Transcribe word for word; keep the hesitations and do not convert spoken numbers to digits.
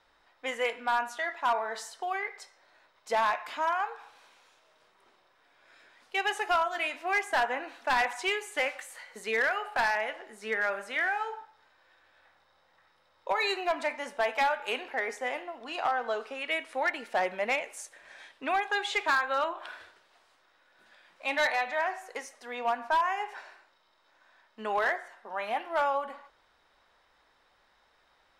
Visit monster power sport dot com. Give us a call at eight four seven, five two six, zero five zero zero. Or you can come check this bike out in person. We are located forty-five minutes north of Chicago. And our address is three one five North Rand Road